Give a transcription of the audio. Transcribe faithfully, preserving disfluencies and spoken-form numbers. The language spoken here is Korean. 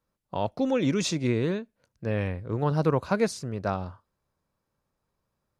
어, 꿈을 이루시길 네, 응원하도록 하겠습니다.